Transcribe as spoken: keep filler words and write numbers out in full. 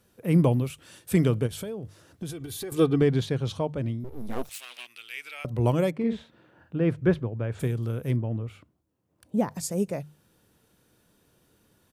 eenbanders, vind ik dat best veel. Dus het besef dat de medezeggenschap en in jouw geval dan de ledenraad belangrijk is, leeft best wel bij veel uh, eenbanders. Ja, zeker.